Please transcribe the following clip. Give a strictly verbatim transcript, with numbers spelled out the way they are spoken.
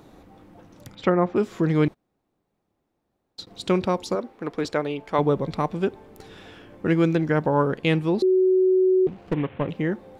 Starting off with, we're going to go ahead stone top slab. We're going to place down a cobweb on top of it. We're going to go ahead and then grab our anvils from the front here.